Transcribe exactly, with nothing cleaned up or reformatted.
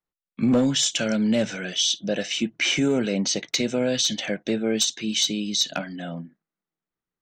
Most are omnivorous, but a few purely insectivorous and herbivorous species are known.